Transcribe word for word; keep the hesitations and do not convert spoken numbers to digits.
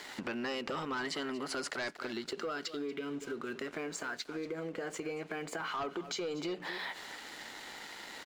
पर नए तो हमारे चैनल को सब्सक्राइब कर लीजिए। तो आज की वीडियो हम शुरू करते हैं फ्रेंड्स। आज की वीडियो हम क्या सीखेंगे फ्रेंड्स, हाउ टू चेंज